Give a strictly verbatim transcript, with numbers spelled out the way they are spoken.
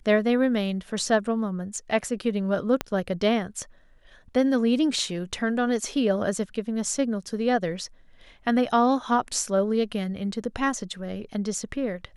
There they remained for several moments, executing what looked like a dance. Then the leading shoe turned on its heel as if giving a signal to the others, and they all hopped slowly again into the passageway and disappeared.